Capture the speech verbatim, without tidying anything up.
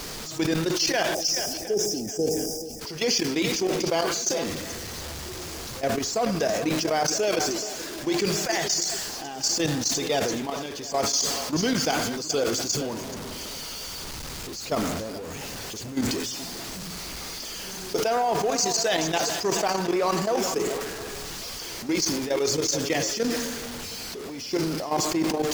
within the church. Traditionally talked about sin. Every Sunday at each of our services, we confess our sins together. You might notice I've removed that from the service this morning. It's coming, don't worry. Just moved it. But there are voices saying that's profoundly unhealthy. Recently there was a suggestion that we shouldn't ask people